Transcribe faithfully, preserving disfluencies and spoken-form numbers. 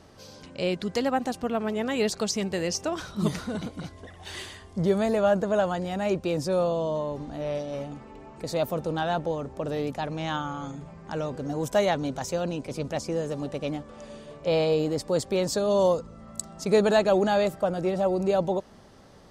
Eh, ¿Tú te levantas por la mañana y eres consciente de esto? Yo me levanto por la mañana y pienso eh, que soy afortunada por, por dedicarme a, a lo que me gusta y a mi pasión, y que siempre ha sido desde muy pequeña. Eh, y después pienso, sí que es verdad que alguna vez cuando tienes algún día un poco